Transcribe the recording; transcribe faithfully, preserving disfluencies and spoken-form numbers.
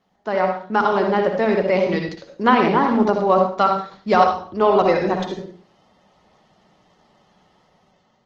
ja mä olen näitä töitä tehnyt näin ja näin monta vuotta ja nolla yhdeksänkymmentä